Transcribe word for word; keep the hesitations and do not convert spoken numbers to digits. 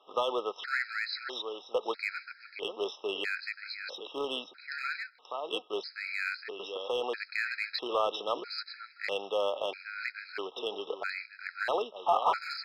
They were the three was that was it was the security failure, it was the, was the family too large a number, and uh, and who attended a rally.